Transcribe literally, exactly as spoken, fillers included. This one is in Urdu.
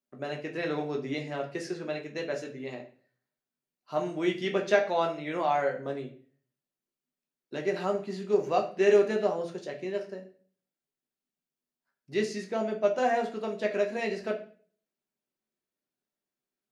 اور میں نے کتنے لوگوں کو دیے ہیں اور کس کس کو میں نے کتنے پیسے دیے ہیں. ہم we keep a check on you know are منی, لیکن ہم کسی کو وقت دے رہے ہوتے ہیں تو ہم اس کو چیک نہیں رکھتے. جس چیز کا ہمیں پتہ ہے اس کو تو ہم چیک رکھ رہے ہیں, جس کا